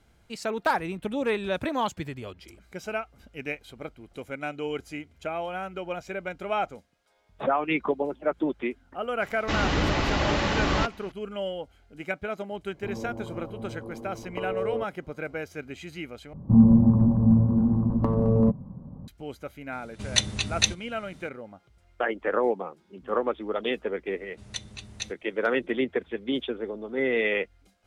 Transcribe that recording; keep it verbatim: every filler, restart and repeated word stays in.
Di salutare, di introdurre il primo ospite di oggi. Che sarà, ed è soprattutto, Fernando Orsi. Ciao Nando, buonasera e ben trovato. Ciao Nico, buonasera a tutti. Allora, caro Nando, siamo in un altro turno di campionato molto interessante, soprattutto c'è quest'asse Milano-Roma che potrebbe essere decisiva. Risposta finale, cioè Lazio-Milano o Inter-Roma? Dai, Inter-Roma, Inter-Roma sicuramente, perché, perché veramente l'Inter se vince, secondo me,